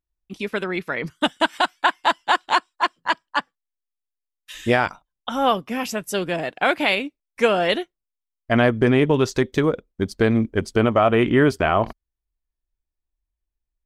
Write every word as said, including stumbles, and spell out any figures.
Thank you for the reframe. Yeah. Oh gosh, that's so good. Okay, good. And I've been able to stick to it. It's been it's been about eight years now.